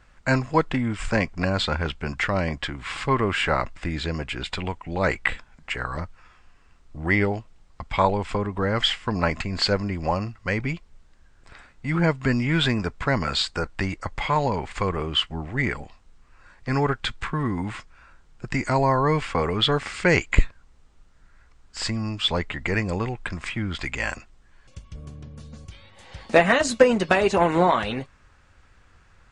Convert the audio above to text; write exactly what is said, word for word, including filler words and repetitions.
And what do you think NASA has been trying to Photoshop these images to look like, Jera? Real Apollo photographs from nineteen seventy-one, maybe? You have been using the premise that the Apollo photos were real in order to prove that the L R O photos are fake. Seems like you're getting a little confused again. There has been debate online